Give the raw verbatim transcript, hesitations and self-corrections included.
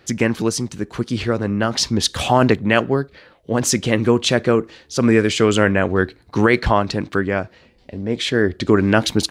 Thanks again for listening to the Quickie here on the Nucks Misconduct Network. Once again, go check out some of the other shows on our network. Great content for you. And make sure to go to Nucks Misconduct.